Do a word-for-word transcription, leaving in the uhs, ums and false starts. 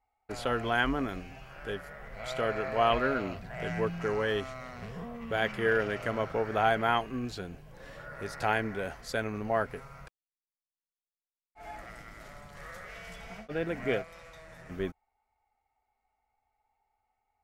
They started lambing, and they've started at Wilder, and they've worked their way back here, and they come up over the high mountains, and it's time to send them to the market. They look good.